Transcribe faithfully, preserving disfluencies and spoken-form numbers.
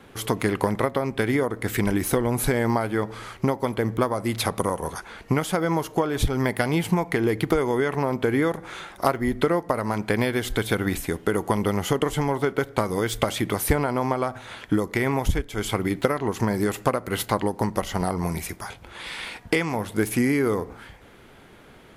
puesto que el contrato anterior, que finalizó el once de mayo, no contemplaba dicha prórroga. No sabemos cuál es el mecanismo que el equipo de gobierno anterior arbitró para mantener este servicio, pero cuando nosotros hemos detectado esta situación anómala, lo que hemos hecho es arbitrar los medios para prestarlo con personal municipal. Hemos decidido